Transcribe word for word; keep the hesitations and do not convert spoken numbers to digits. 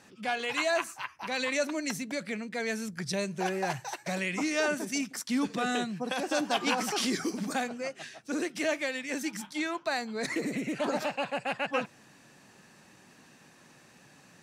Galerías, Galerías municipio que nunca habías escuchado en tu vida. Galerías Ixquiupan. ¿Por qué Santa Claus? Ixquiupan, güey. ¿Dónde queda Galerías Ixquiupan, güey?